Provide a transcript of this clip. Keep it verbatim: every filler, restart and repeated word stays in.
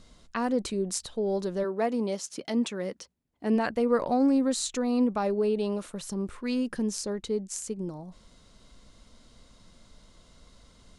attitudes told of their readiness to enter it, and that they were only restrained by waiting for some pre-concerted signal.